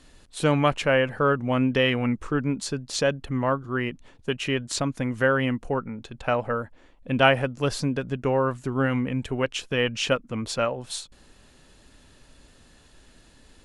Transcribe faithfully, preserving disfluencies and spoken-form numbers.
So much I had heard one day when Prudence had said to Marguerite that she had something very important to tell her, and I had listened at the door of the room into which they had shut themselves.